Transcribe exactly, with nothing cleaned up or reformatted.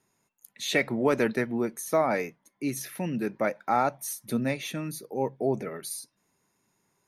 Check whether the website is funded by ads, donations, or others.